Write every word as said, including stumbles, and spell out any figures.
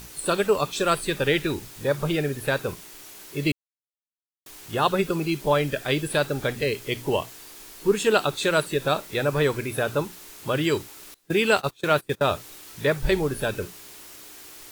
సగటు అక్షరాస్యత రేటు డెబ్బై ఎనిమిది శాతం. ఇది యాభై తొమ్మిది పాయింట్ ఐదు శాతం కంటే ఎక్కువ. పురుషుల అక్షరాస్యత ఎనభై ఒకటి శాతం మరియు స్త్రీల అక్షరాస్యత డెబ్బై మూడు శాతం.